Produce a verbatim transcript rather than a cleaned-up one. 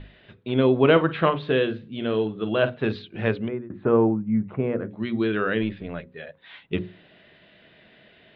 you know, whatever Trump says, you know, the left has, has made it so you can't agree with it or anything like that. If